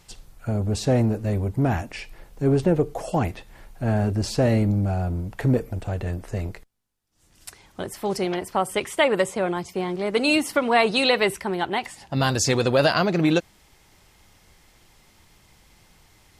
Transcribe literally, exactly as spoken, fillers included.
uh, were saying that they would match, there was never quite uh, the same um, commitment, I don't think. Well, it's fourteen minutes past six. Stay with us here on I T V Anglia. The news from where you live is coming up next. Amanda's here with the weather, and we're going to be looking